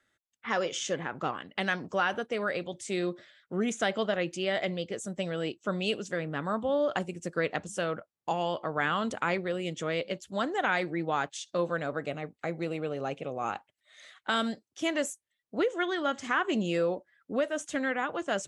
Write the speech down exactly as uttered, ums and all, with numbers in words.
how it should have gone. And I'm glad that they were able to recycle that idea and make it something really, for me, it was very memorable. I think it's a great episode all around. I really enjoy it. It's one that I rewatch over and over again. I, I really, really like it a lot. Um, Candace, we've really loved having you with us to nerd out with us.